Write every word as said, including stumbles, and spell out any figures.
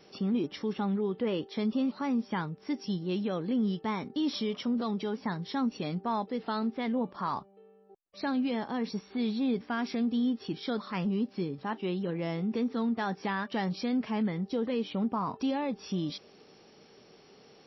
情侣出双入对，成天幻想自己也有另一半，一时冲动就想上前抱对方再落跑。上月二十四日发生第一起受害女子发觉有人跟踪到家，转身开门就被熊抱。第二起